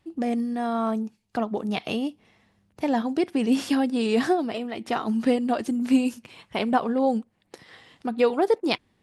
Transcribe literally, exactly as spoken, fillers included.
bên ờ, câu lạc bộ nhảy. Thế là không biết vì lý do gì á mà em lại chọn bên hội sinh viên, thì em đậu luôn. Mặc dù cũng rất thích nhảy.